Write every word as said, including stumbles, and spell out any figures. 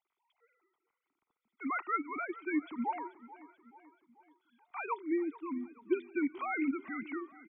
When I say tomorrow, I don't mean some distant time in the future.